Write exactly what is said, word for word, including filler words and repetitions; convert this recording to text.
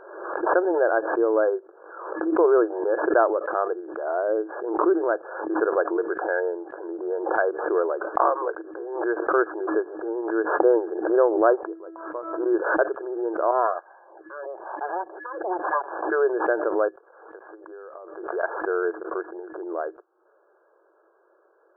something that I feel like people really miss about what comedy does, including like these sort of like libertarian comedian types who are like, I'm like a dangerous person who says dangerous things, and if you don't like it, like, fuck you. That's what comedians are. True in the sense of like the figure of the jester is the person who can like